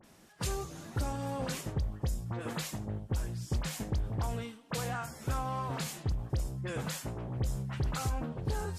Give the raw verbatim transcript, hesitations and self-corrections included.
Cold, yeah, ice. Only way I know, yeah. I'm